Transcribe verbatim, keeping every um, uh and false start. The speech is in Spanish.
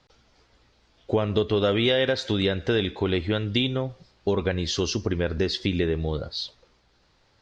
Cuando todavía era estudiante del Colegio Andino, organizó su primer desfile de modas.